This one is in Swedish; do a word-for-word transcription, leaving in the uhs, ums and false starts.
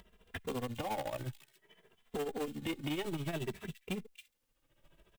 för dagar. Och, och det, det är ändå väldigt skickligt